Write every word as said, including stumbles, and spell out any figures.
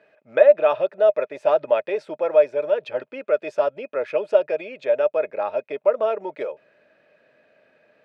મેં ગ્રાહકના પ્રતિસાદ માટે સુપરવાઇઝરના ઝડપી પ્રતિસાદની પ્રશંસા કરી, જેના પર ગ્રાહકે પણ ભાર મૂક્યો.